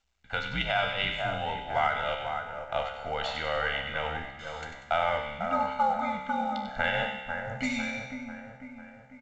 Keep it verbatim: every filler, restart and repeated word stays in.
because we have a full lineup. Of course, you already know. Um, know how we do.